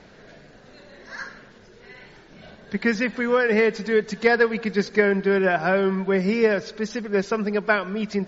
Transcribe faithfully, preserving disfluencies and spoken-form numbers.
Because if we weren't here to do it together, we could just go and do it at home. We're here specifically. There's something about meeting